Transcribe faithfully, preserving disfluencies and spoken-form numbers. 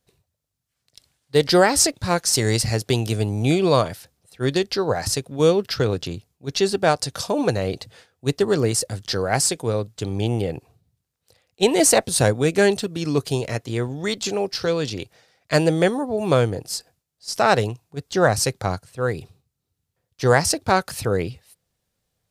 The Jurassic Park series has been given new life through the Jurassic World trilogy, which is about to culminate with the release of Jurassic World Dominion. In this episode, we're going to be looking at the original trilogy and the memorable moments, starting with Jurassic Park three. Jurassic Park three